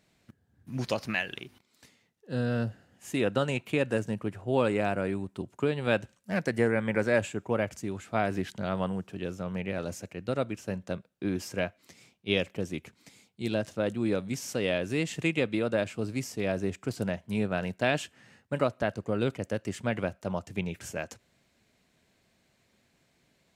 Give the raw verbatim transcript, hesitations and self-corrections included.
mutat mellé. Uh, szia, Dani, kérdeznék, hogy hol jár a YouTube könyved? Hát egyelőre még az első korrekciós fázisnál van, úgyhogy ezzel még el leszek egy darabig, szerintem őszre érkezik. Illetve egy újabb visszajelzés, régebbi adáshoz visszajelzés, köszönet nyilvánítás, megadtátok a löketet és megvettem a Twinix-et.